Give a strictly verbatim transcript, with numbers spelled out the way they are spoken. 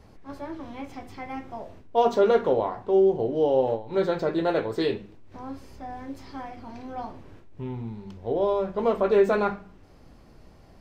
我想同你一齊砌 LEGO。哦，砌 LEGO 啊，都好喎、啊。咁你想砌啲咩 LEGO 先？我想砌恐龍。嗯，好啊，咁啊，快啲起身啦！